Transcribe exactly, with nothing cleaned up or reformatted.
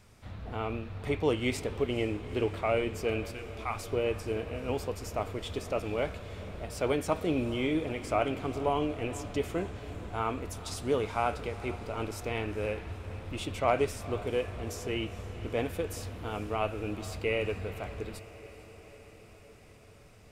Um, people are used to putting in little codes and passwords and, and all sorts of stuff which just doesn't work. So when something new and exciting comes along and it's different, um, it's just really hard to get people to understand that you should try this, look at it and see the benefits um, rather than be scared of the fact that it's